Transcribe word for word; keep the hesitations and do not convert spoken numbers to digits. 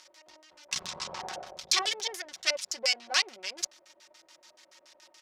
Challenges and threats to the environment.